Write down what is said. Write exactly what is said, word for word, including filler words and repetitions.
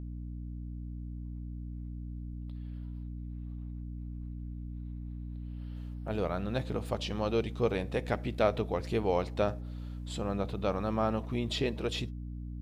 Allora, non è che lo faccio in modo ricorrente, è capitato qualche volta, sono andato a dare una mano qui in centro città.